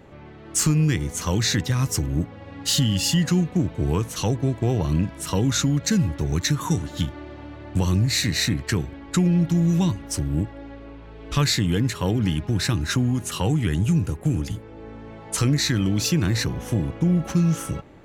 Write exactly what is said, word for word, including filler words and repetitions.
村内曹氏家族系西周故国曹国国王曹叔振铎之后裔，王室氏胄，中都望族。他是元朝礼部尚书曹元用的故里，曾是鲁西南首富都昆府。